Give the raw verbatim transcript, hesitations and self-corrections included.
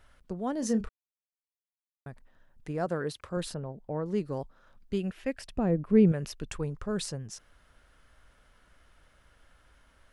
The one is in the other is personal or legal, being fixed by agreements between persons.